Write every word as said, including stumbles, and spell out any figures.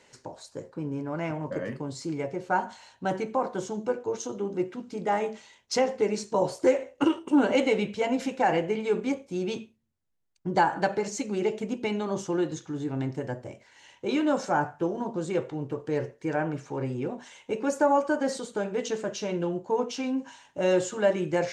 risposte, quindi non è uno che ti Ok. consiglia che fa, ma ti porta su un percorso dove tu ti dai certe risposte e devi pianificare degli obiettivi da, da perseguire che dipendono solo ed esclusivamente da te. E io ne ho fatto uno così appunto per tirarmi fuori io, e questa volta adesso sto invece facendo un coaching eh, sulla leadership